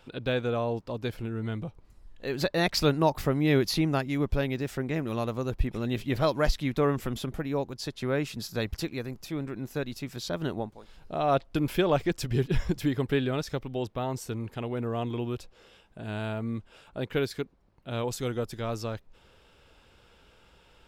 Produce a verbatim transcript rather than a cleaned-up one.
a day that I'll I'll definitely remember. It was an excellent knock from you. It seemed like you were playing a different game to a lot of other people, and you've, you've helped rescue Durham from some pretty awkward situations today, particularly, I think, two hundred thirty-two for seven at one point. Uh, didn't feel like it, to be to be completely honest. A couple of balls bounced and kind of went around a little bit. Um, I think credit's got, uh, also got to go to guys like